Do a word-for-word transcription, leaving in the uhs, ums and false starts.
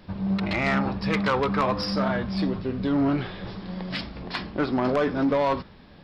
And we'll take a look outside, see what they're doing. There's my lightning dog.